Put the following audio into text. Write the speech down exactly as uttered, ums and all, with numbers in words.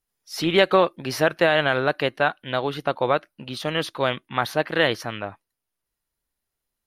Siriako gizartearen aldaketa nagusietako bat gizonezkoen masakrea izan da.